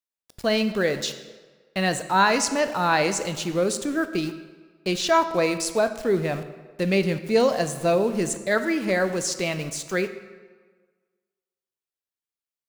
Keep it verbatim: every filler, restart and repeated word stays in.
playing bridge. And as eyes met eyes and she rose to her feet, a shockwave swept through him that made him feel as though his every hair was standing straight